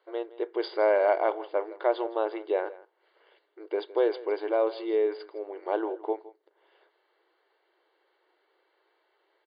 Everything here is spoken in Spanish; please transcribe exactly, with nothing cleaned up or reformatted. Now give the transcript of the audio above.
pues a, a ajustar un caso más y ya. Entonces pues por ese lado sí es como muy maluco.